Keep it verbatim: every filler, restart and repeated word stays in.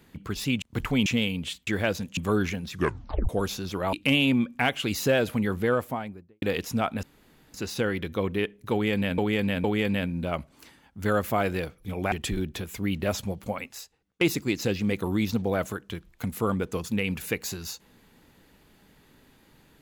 procedure between change. There hasn't versions. Your courses are out. AIM actually says when you're verifying the data, it's not necessary to go di- go in and go in and go in and um, verify the you know, latitude to three decimal points. Basically, it says you make a reasonable effort to confirm that those named fixes